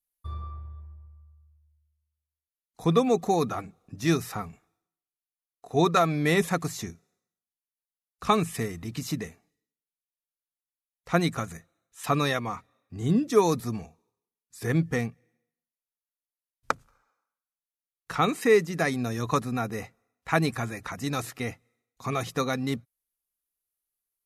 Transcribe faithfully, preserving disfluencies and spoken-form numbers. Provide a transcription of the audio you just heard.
子ども講談じゅうさん講談名作集寛政力士伝谷風佐野山人情相撲前編。寛政時代の横綱で谷風梶之助、この人が日